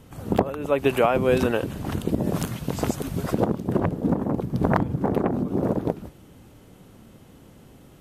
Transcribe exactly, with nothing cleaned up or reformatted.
Oh, this is like the driveway, isn't it?